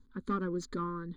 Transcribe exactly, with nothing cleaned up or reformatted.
I thought I was gone.